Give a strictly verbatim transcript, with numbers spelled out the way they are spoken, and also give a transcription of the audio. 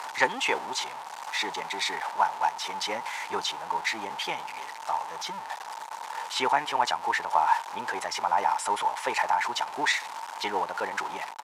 人却无情，世间之事万万千千，又岂能够只言片语道得尽呢？喜欢听我讲故事的话，您可以在喜马拉雅搜索废柴大叔讲故事，进入我的个人主页，